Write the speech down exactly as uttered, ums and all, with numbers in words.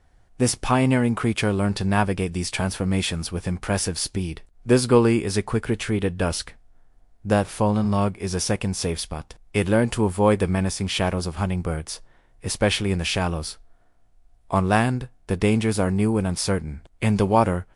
This pioneering creature learned to navigate these transformations with impressive speed. This gully is a quick retreat at dusk. That fallen log is a second safe spot. It learned to avoid the menacing shadows of hunting birds, especially in the shallows. On land, the dangers are new and uncertain. In the water,